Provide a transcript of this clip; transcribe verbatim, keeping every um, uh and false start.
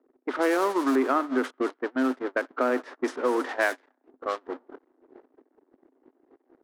if I only understood the motive that guides this old hag in front of me.